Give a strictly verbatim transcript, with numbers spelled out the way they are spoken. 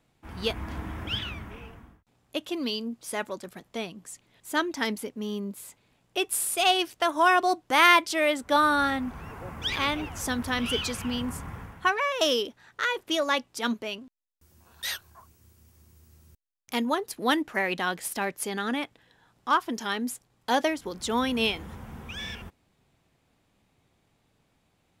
Yep. It can mean several different things. Sometimes it means, it's safe, the horrible badger is gone. And sometimes it just means, hooray, I feel like jumping. And once one prairie dog starts in on it, oftentimes others will join in.